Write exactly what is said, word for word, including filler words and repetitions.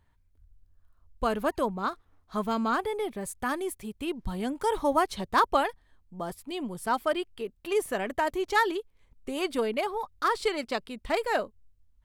પર્વતોમાં હવામાન અને રસ્તાની સ્થિતિ ભયંકર હોવા છતાં પણ બસની મુસાફરી કેટલી સરળતાથી ચાલી તે જોઈને હું આશ્ચર્યચકિત થઈ ગયો!